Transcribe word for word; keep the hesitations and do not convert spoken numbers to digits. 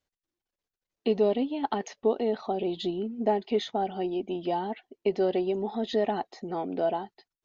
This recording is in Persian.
ادارهٔ اتباع خارجی در کشورهای دیگر ادارهٔ مهاجرت نام دارد.